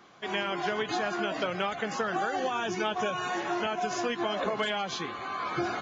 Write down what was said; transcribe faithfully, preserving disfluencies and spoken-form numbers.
Right now, Joey Chestnut, though, not concerned. Very wise not to not to sleep on Kobayashi.